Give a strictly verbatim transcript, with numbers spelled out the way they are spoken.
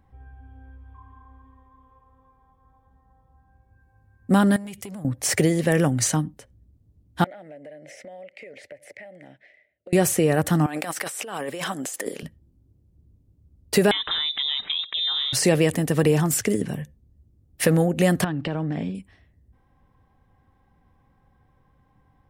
Mannen mitt emot skriver långsamt. Han använder en smal kulspetspenna och jag ser att han har en ganska slarvig handstil. Tyvärr så jag vet inte vad det är han skriver. Förmodligen tankar om mig.